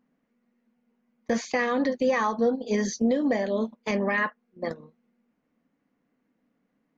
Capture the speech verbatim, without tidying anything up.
The sound of the album is nu metal and rap metal.